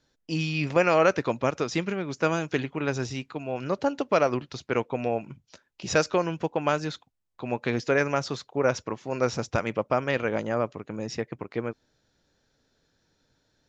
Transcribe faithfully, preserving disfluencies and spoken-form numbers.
Y bueno, ahora te comparto, siempre me gustaban películas así como, no tanto para adultos, pero como quizás con un poco más de, oscu- como que historias más oscuras, profundas. Hasta mi papá me regañaba porque me decía que por qué me